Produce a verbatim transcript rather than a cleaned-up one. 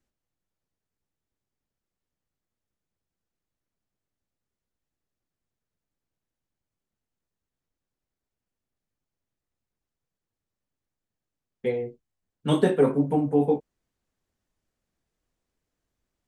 Eh, ¿No te preocupa un poco